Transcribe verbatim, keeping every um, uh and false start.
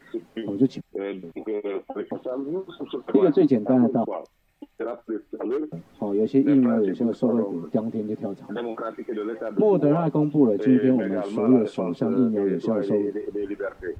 我就举一个最简单的道理。哦，有些疫苗有些受惠国当天就跳槽。莫德纳公布了今天我们所有首项疫苗有效受